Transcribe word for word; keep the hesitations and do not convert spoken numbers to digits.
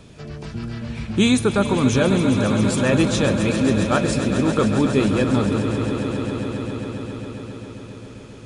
I isto tako vam želim da vam je sledeća dve hiljade dvadeset druga bude jedna od